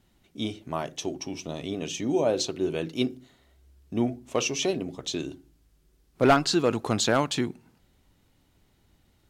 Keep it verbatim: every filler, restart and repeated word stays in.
i maj to tusind og enogtyve og er altså blevet valgt ind nu for Socialdemokratiet. Hvor lang tid var du konservativ?